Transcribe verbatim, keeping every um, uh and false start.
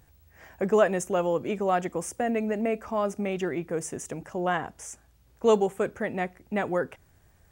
a gluttonous level of ecological spending that may cause major ecosystem collapse. Global Footprint ne- Network